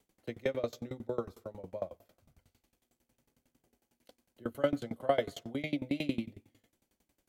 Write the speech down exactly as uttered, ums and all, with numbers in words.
to give us new birth from above. Dear friends in Christ, we need